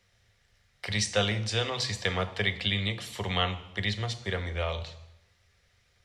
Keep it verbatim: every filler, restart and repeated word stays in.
Cristal·litza en el sistema triclínic formant prismes piramidals.